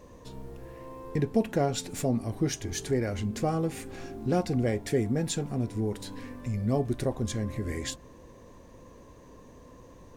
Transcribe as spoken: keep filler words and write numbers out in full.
In de podcast van augustus tweeduizend twaalf laten wij twee mensen aan het woord die nauw betrokken zijn geweest